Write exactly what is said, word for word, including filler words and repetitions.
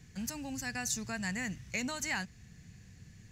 안전공사가 주관하는 에너지 안